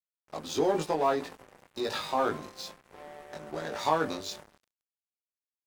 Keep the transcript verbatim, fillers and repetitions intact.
absorbs the light, it hardens. And when it hardens,